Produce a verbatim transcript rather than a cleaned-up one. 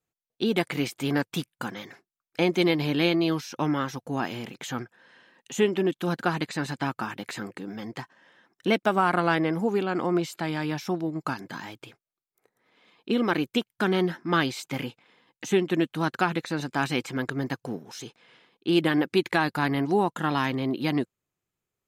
Iida-Kristiina Tikkanen, entinen Helenius, omaa sukua Eriksson, syntynyt tuhatkahdeksansataakahdeksankymmentä, leppävaaralainen huvilan omistaja ja suvun kantaäiti. Ilmari Tikkanen, maisteri, syntynyt tuhatkahdeksansataaseitsemänkymmentäkuusi, Iidan pitkäaikainen vuokralainen ja ny